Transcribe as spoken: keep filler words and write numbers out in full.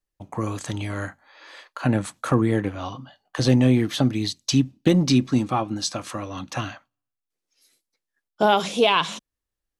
growth and your kind of career development? Because I know you're somebody who's deep, been deeply involved in this stuff for a long time. Oh, yeah.